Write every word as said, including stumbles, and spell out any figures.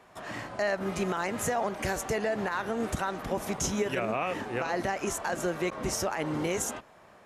die Mainzer und Kasteller Narren dran profitieren, ja, ja. weil da ist also wirklich so ein Nest.